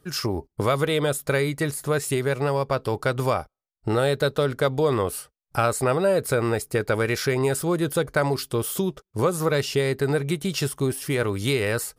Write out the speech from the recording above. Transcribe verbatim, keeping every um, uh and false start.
Польшу во время строительства Северного потока-два. Но это только бонус. А основная ценность этого решения сводится к тому, что суд возвращает энергетическую сферу ЕС